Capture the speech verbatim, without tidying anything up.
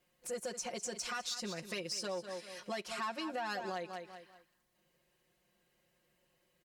it's it's, a, it's attached to my face. So like having that like